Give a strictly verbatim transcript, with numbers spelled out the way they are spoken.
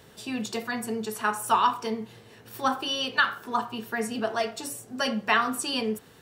huge difference in just how soft and fluffy, not fluffy frizzy, but like just like bouncy and